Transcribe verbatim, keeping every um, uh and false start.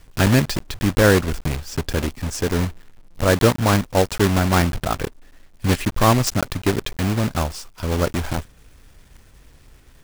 "I meant it to be buried with me," said Teddy, considering, "but I don't mind altering my mind about it, and if you promise not to give it to anyone else, I will let you have it."